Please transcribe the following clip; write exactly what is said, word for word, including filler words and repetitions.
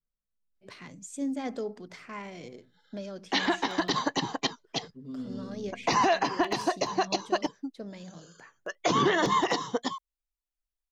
盘现在都不太没有听说了，可能也是流行，然后就就没有了吧。